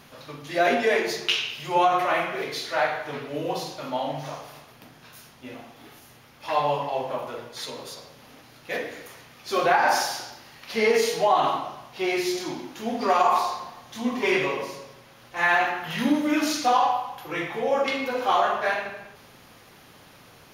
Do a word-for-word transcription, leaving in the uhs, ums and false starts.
the idea is you are trying to extract the most amount of, you know, power out of the solar cell. Okay? So that's case one, case two. Two graphs, two tables, and you will stop recording the current and